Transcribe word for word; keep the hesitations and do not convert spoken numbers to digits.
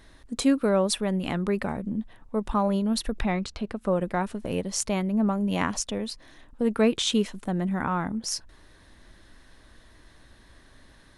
The two girls were in the Embry garden, where Pauline was preparing to take a photograph of Ada standing among the asters, with a great sheaf of them in her arms.